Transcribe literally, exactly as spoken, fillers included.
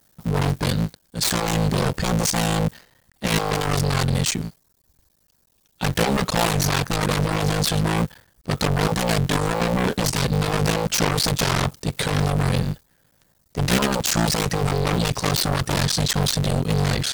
would have been assuming they appeared the same and there was not an issue. I don't recall exactly what everyone's answers were, but the one thing I do remember is that none of them chose the job they currently were in. They didn't even choose anything remotely close to what they actually chose to do in life.